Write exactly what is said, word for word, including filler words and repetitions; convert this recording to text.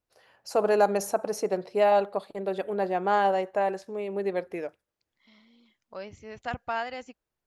sobre la mesa presidencial, cogiendo ya una llamada y tal, es muy, muy divertido. Oye, sí debe estar padre, así